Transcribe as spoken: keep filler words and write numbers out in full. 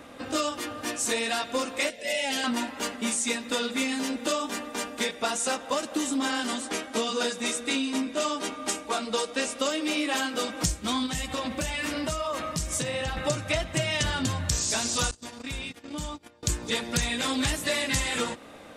Será porque te amo y siento el viento que pasa por tus manos. Todo es distinto cuando te estoy mirando. No me comprendo, será porque te amo. Canto a tu ritmo y en pleno mes de enero